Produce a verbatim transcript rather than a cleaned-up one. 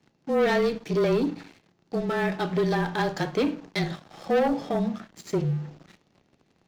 Murali Pillai, Umar Abdullah Al-Khatib, and Ho Hong Sing.